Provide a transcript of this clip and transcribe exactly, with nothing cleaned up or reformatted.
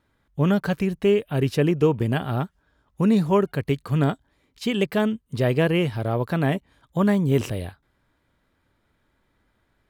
ᱚᱱᱟ ᱠᱷᱟᱹᱛᱤᱨᱛᱮ ᱟᱹᱨᱤᱪᱟᱹᱞᱤ ᱫᱚ ᱵᱮᱱᱟᱜᱼᱟ ᱾ ᱩᱱᱤ ᱦᱚᱲ ᱠᱟᱹᱴᱤᱡ ᱠᱷᱚᱱᱟᱜ ᱪᱮᱫ ᱞᱮᱠᱟᱱ ᱡᱟᱭᱜᱟ ᱨᱮᱭ ᱦᱟᱨᱟᱣᱟᱠᱟᱱᱟ ᱚᱱᱟᱭ ᱧᱮᱞ ᱛᱟᱭᱟ ᱾